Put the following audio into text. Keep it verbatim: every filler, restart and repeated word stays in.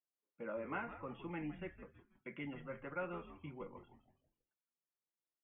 Pero además consumen insectos, pequeños vertebrados y huevos.